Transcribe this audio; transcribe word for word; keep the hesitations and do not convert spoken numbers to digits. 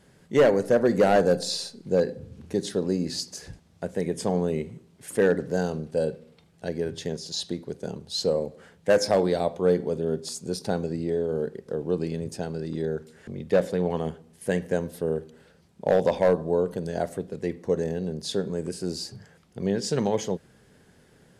Yeah, with every guy that's that gets released, I think it's only fair to them that I get a chance to speak with them. So that's how we operate, whether it's this time of the year or, or really any time of the year. You definitely want to thank them for all the hard work and the effort that they've put in, and certainly this is, I mean, it's an emotional